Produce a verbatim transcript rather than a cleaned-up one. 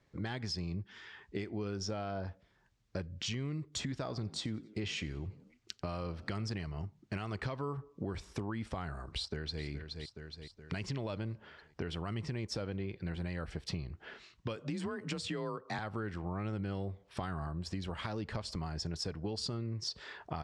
magazine. It was uh, a June two thousand two issue of Guns and Ammo, and on the cover were three firearms. There's a there's a there's a there's nineteen eleven, there's a Remington eight seventy, and there's an A R fifteen. But these weren't just your average run-of-the-mill firearms. These were highly customized, and it said Wilson's uh,